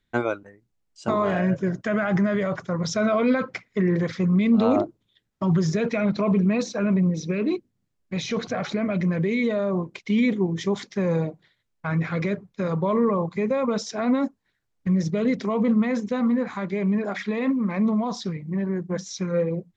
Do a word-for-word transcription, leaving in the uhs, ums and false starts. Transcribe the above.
ولا ايه؟ عشان اه يعني ما. انت بتتابع اجنبي اكتر، بس انا اقول لك الفيلمين اه. دول، او بالذات يعني تراب الماس، انا بالنسبه لي مش شفت افلام اجنبيه وكتير، وشفت آه، يعني حاجات آه، بره وكده، بس انا بالنسبه لي تراب الماس ده من الحاجات، من الافلام، مع انه مصري، من ال- بس